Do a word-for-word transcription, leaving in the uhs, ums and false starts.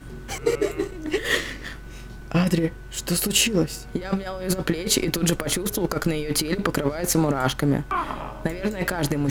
Адри, что случилось? Я обнял ее за плечи и тут же почувствовал, как на ее теле покрывается мурашками. Наверное, каждый мужчина